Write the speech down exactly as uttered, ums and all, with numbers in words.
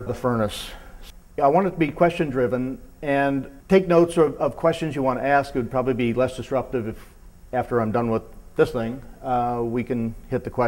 the furnace. I want it to be question driven, and take notes of, of questions you want to ask. It would probably be less disruptive if after I'm done with this thing, uh, we can hit the question.